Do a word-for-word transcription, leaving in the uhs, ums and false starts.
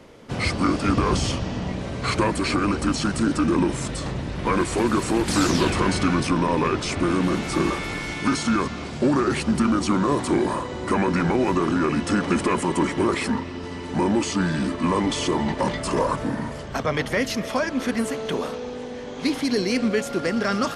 Spürt ihr das? Statische Elektrizität in der Luft. Eine Folge fortwährender transdimensionaler Experimente. Wisst ihr, ohne echten Dimensionator kann man die Mauer der Realität nicht einfach durchbrechen. Man muss sie langsam abtragen. Aber mit welchen Folgen für den Sektor? Wie viele Leben willst du Vendra noch